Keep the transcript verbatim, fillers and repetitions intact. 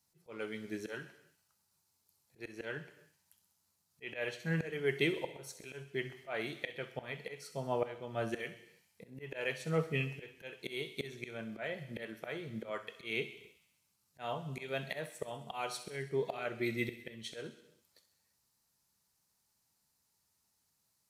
following result. Result. The directional derivative of a scalar field phi at a point x comma y comma z in the direction of unit vector A is given by del phi dot A. Now given f from R square to R be the differential.